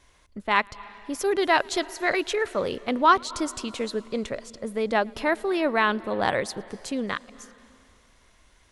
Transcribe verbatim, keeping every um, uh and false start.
In fact, he sorted out chips very cheerfully and watched his teachers with interest as they dug carefully around the letters with the two knives.